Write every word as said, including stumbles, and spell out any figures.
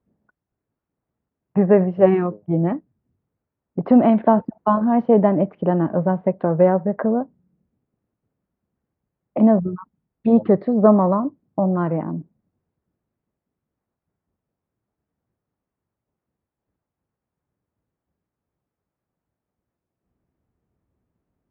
Size bir şey yok yine. Tüm enflasyondan, her şeyden etkilenen özel sektör beyaz yakalı. En azından iyi kötü zam alan onlar yani.